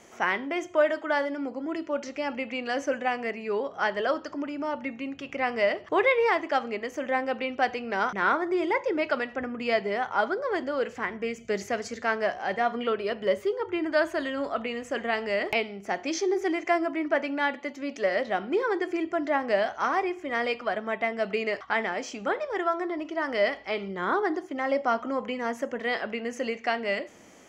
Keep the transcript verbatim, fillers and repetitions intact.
Fan base போயிடக்கூடாதுன்னு முகமூடி போட்டிருக்கேன் அப்படி இப்படின்லாம் சொல்றாங்க ரியோ. அதெல்லாம் ஒத்துக்க முடியுமா அப்படி இப்படின்னு கேக்குறாங்க. உடனே அதுக்கு அவங்க என்ன சொல்றாங்க அப்படின்னு பாத்தீங்கன்னா, நான் வந்து எல்லாத்தையுமே கமெண்ட் பண்ண முடியாது, அவங்க வந்து ஒரு ஃபேன் பேஸ் பெருசா வச்சிருக்காங்க, அது அவங்களுடைய பிளெஸிங் அப்படின்னு தான் சொல்லணும் அப்படின்னு சொல்றாங்க. அண்ட் சதீஷ் என்ன சொல்லிருக்காங்க அப்படின்னு பாத்தீங்கன்னா, அடுத்த ட்வீட்ல ரம்யா வந்து ஃபீல் பண்றாங்க ஆரிஃப் ஃபினாலேக்கு வரமாட்டாங்க அப்படின்னு, ஆனா சிவானி வருவாங்கன்னு நினைக்கிறாங்க. அண்ட் நான் வந்து ஃபினாலே பார்க்கணும் அப்படின்னு ஆசைப்படுறேன் அப்படின்னு சொல்லியிருக்காங்க.